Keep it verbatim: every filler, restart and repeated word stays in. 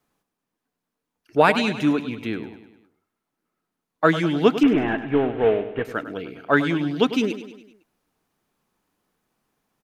Why do you do what you do? Are you looking at your role differently? Are you looking